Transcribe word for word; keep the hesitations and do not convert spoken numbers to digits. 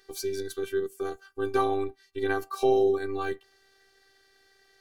season, especially with uh, Rendon. You can have Cole and like